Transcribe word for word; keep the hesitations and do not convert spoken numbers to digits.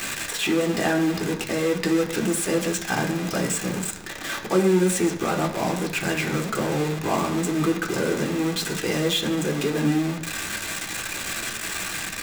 She went down into the cave to look for the safest hiding places, while Ulysses brought up all the treasure of gold, bronze, and good clothing which the Phaeacians had given him.